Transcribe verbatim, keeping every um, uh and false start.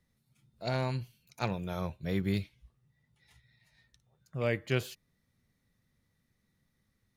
Um, I don't know. Maybe. Like just